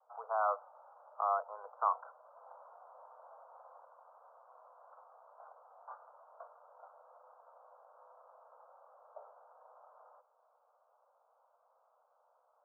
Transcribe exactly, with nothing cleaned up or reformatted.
we have uh, in the trunk.